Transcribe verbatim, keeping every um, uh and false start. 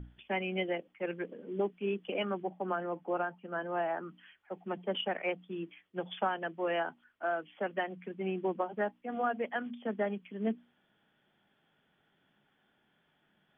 شانی نەدەکرد لۆپی کە ئێمە بۆ خۆمان وەک گۆڕان پێمان وایە ئەم حکوومەتە شەرعەتی نوقسانە بۆیە سەردانیکردنی بۆ بەغدا پێم وابێ ئەم سەردانیکردنە